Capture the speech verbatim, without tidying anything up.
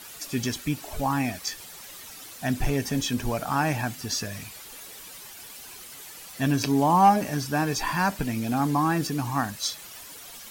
is to just be quiet and pay attention to what I have to say. And as long as that is happening in our minds and hearts,